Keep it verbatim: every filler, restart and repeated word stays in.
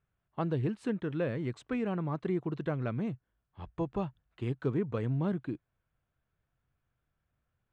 அந்த ஹெல்த் சென்டர்ல எக்ஸ்பயர் ஆன மாத்திரைய கொடுத்துட்டாங்களாமே, அப்பப்பா கேக்கவே பயமா இருக்கு.